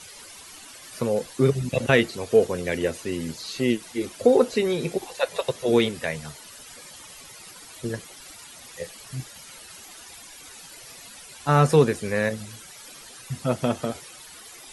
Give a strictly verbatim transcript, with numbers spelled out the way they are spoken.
その、うどんが第一の候補になりやすいし、高知に行こうとしたらちょっと遠いみたいな。なってああ、そうですね。